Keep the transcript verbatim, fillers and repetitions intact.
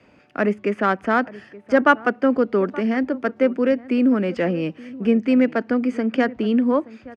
और इसके साथ साथ जब आप पत्तों को तोड़ते हैं तो पत्ते पूरे तीन होने चाहिए। गिनती में पत्तों की संख्या तीन हो